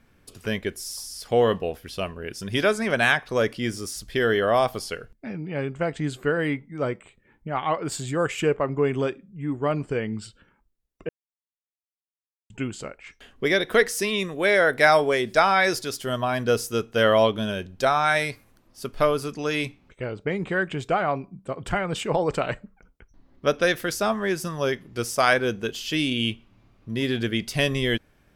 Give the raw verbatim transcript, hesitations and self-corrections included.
to think it's horrible for some reason. He doesn't even act like he's a superior officer. And yeah, in fact, he's very like, you know, this is your ship. I'm going to let you run things. Do such. We get a quick scene where Galway dies, just to remind us that they're all going to die, supposedly. Because main characters die on die on the show all the time. But they, for some reason, like decided that she needed to be ten years